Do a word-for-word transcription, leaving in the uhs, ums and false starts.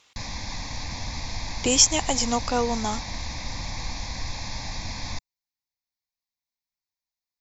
песня одинокая луна